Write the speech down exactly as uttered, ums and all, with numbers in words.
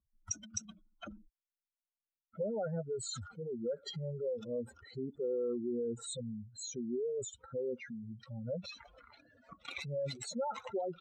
Well, I have this little rectangle of paper with some surrealist poetry on it. And it's not quite